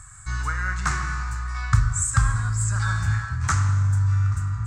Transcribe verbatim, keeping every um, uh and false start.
Where are you, son of sun?